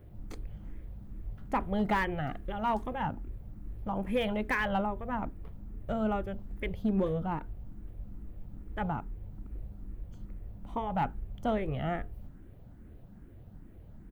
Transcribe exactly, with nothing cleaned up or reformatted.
จับมือกันอะแล้วเราก็แบบร้องเพลงด้วยกันแล้วเราก็แบบเออเราจะเป็นทีมเวิร์กอะแต่แบบพอแบบเจออย่างเงี้ย